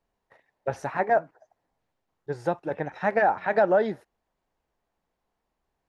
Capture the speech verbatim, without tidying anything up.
بس حاجه بالظبط، لكن حاجه حاجه لايف.